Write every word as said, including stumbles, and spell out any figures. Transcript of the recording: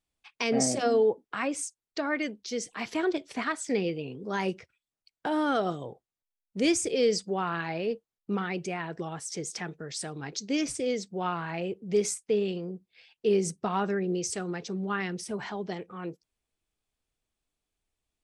And right. so I started just, I found it fascinating. Like, oh, this is why my dad lost his temper so much. This is why this thing is bothering me so much and why I'm so hell-bent on